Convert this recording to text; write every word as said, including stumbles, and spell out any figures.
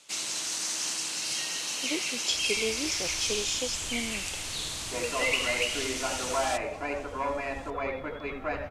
Выключи телевизор через шесть минут.